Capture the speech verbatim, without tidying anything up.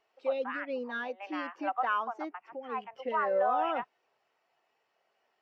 Can you deny T two thousand twenty-two?